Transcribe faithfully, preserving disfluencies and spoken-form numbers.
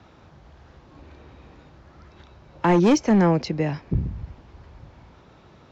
а есть она у тебя